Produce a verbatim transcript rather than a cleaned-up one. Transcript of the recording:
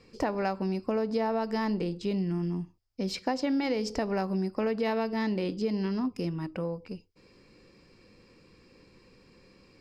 Ekitabula ku mikolo gy'Abaganda egy'ennono. Ekika ky'emmere ekitabula ku mikolo gy'Abaganda egy'ennono ge matooke.